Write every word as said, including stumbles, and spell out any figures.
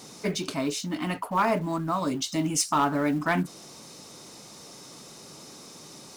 education and acquired more knowledge than his father and grandfather.